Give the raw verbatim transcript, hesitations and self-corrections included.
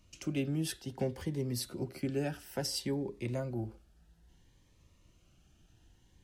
tous les muscles, y compris les muscles oculaires, faciaux et linguaux.